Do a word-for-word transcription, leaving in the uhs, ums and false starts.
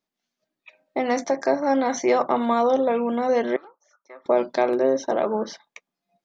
En esta casa nació Amado Laguna de Rivas, que fue alcalde de Zaragoza.